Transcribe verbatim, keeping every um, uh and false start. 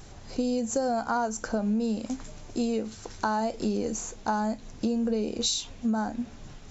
He then asked me if I is an Englishman.